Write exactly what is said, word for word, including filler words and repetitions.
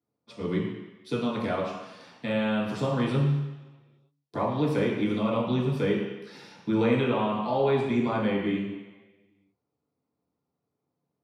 movie, sitting on the couch, and for some reason, probably fate, even though I don't believe in fate, we landed on Always Be My Maybe